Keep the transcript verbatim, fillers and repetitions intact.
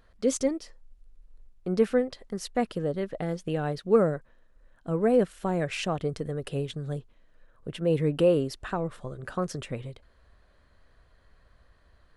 Distant, indifferent, and speculative as the eyes were, a ray of fire shot into them occasionally, which made her gaze powerful and concentrated.